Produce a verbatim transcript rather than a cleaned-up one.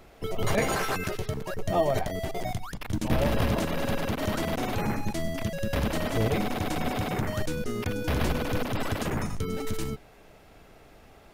Ok. Ahora. Ok.